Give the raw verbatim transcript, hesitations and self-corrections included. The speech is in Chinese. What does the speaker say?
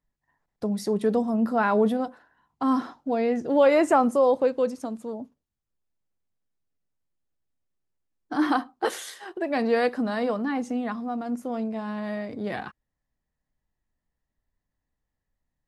东西，我觉得都很可爱。我觉得啊，我也我也想做，我回国就想做。啊，那感觉可能有耐心，然后慢慢做，应该也